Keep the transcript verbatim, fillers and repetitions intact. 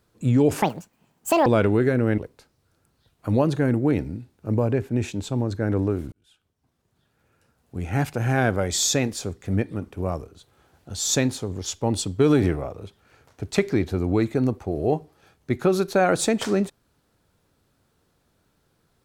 your friend. Sooner or later, we're going to end it. And one's going to win, and by definition, someone's going to lose. We have to have a sense of commitment to others, a sense of responsibility to others, particularly to the weak and the poor, because it's our essential interest.